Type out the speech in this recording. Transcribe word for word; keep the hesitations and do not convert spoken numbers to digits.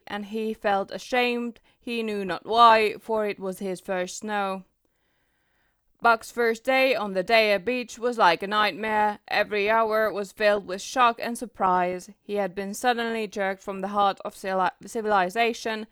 and he felt ashamed, he knew not why, for it was his first snow. Buck's first day on the Daya beach was like a nightmare. Every hour was filled with shock and surprise. He had been suddenly jerked from the heart of civilization